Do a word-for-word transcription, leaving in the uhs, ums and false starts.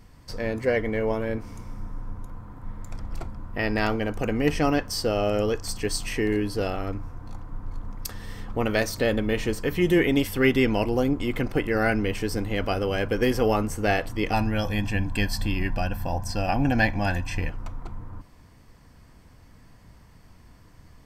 and drag a new one in. And now I'm going to put a mesh on it, so let's just choose um, one of our standard meshes. If you do any three D modeling, you can put your own meshes in here, by the way, but these are ones that the Unreal Engine gives to you by default, so I'm going to make mine a chair.